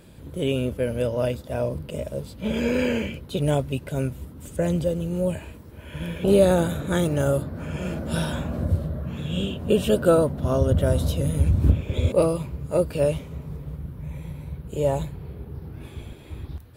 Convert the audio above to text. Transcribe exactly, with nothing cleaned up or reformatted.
Didn't even realize that our guys did not become friends anymore. Yeah, I know. You should go apologize to him. Well, okay. Yeah.